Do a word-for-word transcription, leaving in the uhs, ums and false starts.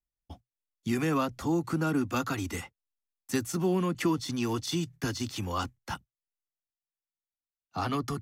夢は遠くなるばかりで、絶望の境地に陥った時期もあった。あの時